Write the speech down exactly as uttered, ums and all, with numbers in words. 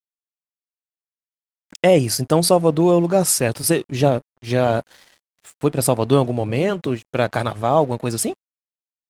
É isso, então Salvador é o lugar certo. Você já já foi pra Salvador em algum momento, pra carnaval, alguma coisa assim?